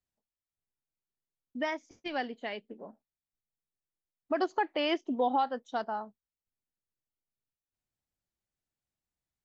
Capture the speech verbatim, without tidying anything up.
वैसी वाली चाय थी वो। बट उसका टेस्ट बहुत अच्छा था।